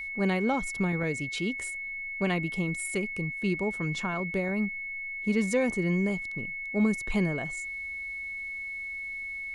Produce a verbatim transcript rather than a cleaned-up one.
when I lost my rosy cheeks, when I became sick and feeble from childbearing, he deserted and left me, almost penniless.